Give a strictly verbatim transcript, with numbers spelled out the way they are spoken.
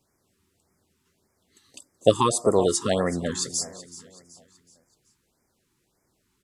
The hospital is hiring nurses.